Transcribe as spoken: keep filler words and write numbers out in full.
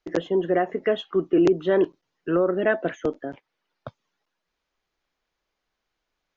aplicacions gràfiques que utilitzen l'ordre per sota.